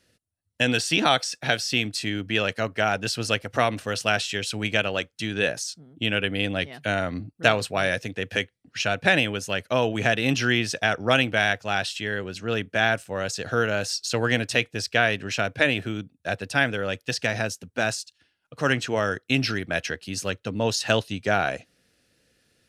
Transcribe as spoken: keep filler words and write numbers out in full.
And the Seahawks have seemed to be like, oh God, this was like a problem for us last year, so we got to like do this. You know what I mean? Like, yeah. um, that right. was why I think they picked Rashad Penny. Was like, oh, we had injuries at running back last year. It was really bad for us. It hurt us. So we're going to take this guy, Rashad Penny, who at the time they were like, this guy has the best, according to our injury metric, he's like the most healthy guy.